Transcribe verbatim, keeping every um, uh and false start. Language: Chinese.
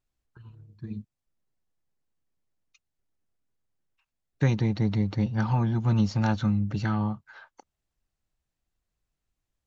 对。对对对对对，然后如果你是那种比较